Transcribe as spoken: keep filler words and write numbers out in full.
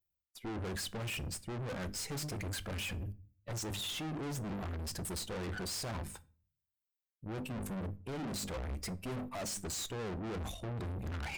through her expressions, through her artistic expression, as if she is the artist of the story herself, working from within the story to give us the story we are holding in our